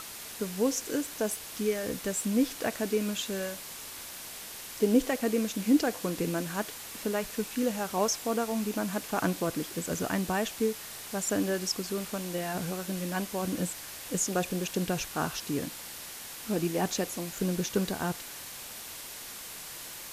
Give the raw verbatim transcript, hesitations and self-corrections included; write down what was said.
bewusst ist, dass dir das nicht-akademische, den nicht-akademischen Hintergrund, den man hat, vielleicht für viele Herausforderungen, die man hat, verantwortlich ist. Also ein Beispiel, was da in der Diskussion von der Hörerin genannt worden ist, ist zum Beispiel ein bestimmter Sprachstil oder die Wertschätzung für eine bestimmte Art